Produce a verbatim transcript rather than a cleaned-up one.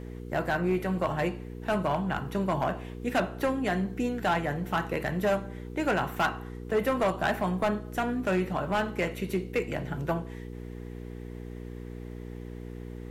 有鑑於中國喺香港、南中國海以及中印邊界引發嘅緊張，呢個立法對中國解放軍針對台灣嘅咄咄逼人行動